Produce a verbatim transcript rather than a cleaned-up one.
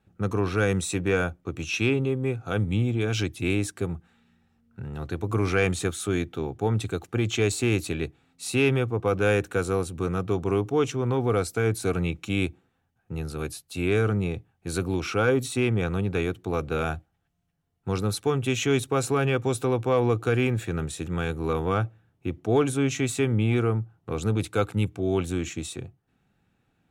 нагружаем себя попечениями о мире, о житейском, вот и погружаемся в суету. Помните, как в притче о сеятеле? Семя попадает, казалось бы, на добрую почву, но вырастают сорняки, они называются терни, и заглушают семя, оно не дает плода. Можно вспомнить еще из послания апостола Павла к Коринфянам, седьмая глава, «И пользующийся миром должны быть как не пользующиеся».